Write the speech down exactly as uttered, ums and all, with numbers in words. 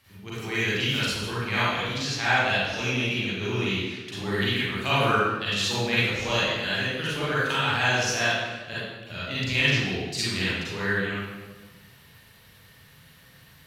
with the way the defense was working out, but he just had that playmaking ability to where he could recover and just go make a play. And I think Chris Webber kind of has that, that uh, intangible to him, to where, you know,